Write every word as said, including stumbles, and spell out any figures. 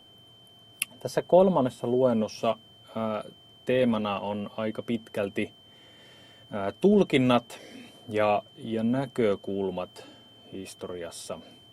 Tässä kolmannessa luennossa ää, teemana on aika pitkälti ää, tulkinnat ja, ja näkökulmat historiassa.